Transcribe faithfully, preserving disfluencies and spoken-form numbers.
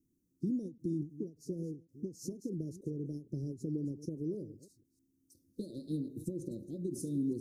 he might be, let's say, the second best quarterback behind someone like Trevor Lawrence. Yeah, and first off, I've been saying this